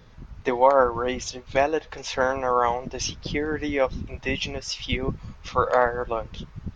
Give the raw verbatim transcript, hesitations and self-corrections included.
The war raised a valid concern around the security of indigenous fuel for Ireland.